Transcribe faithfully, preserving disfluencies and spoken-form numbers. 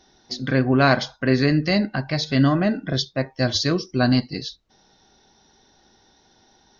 regulars presenten aquest fenomen respecte als seus planetes.